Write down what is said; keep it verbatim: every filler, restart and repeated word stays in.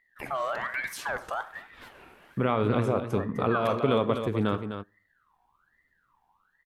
Bravo, esatto, alla- quella è la parte finale.